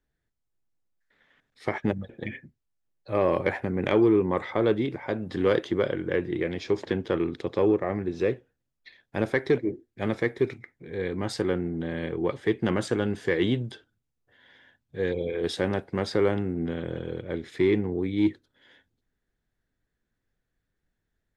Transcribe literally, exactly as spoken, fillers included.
فاحنا من اه احنا من اول المرحلة دي لحد دلوقتي بقى ال- يعني شفت انت التطور عامل ازاي. انا فاكر انا فاكر آه، مثلا آه، وقفتنا مثلا في عيد آه، سنة مثلا آه، ألفين و